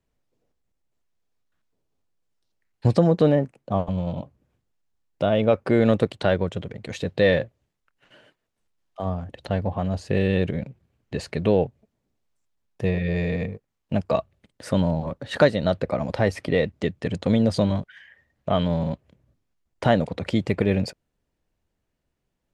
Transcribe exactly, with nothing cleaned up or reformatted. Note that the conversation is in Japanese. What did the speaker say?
もともとね、あの、大学の時、タイ語をちょっと勉強してて、はい、でタイ語話せるんですけど、で、なんか、その、社会人になってからもタイ好きでって言ってると、みんなその、あの、タイのこと聞いてくれるんですよ。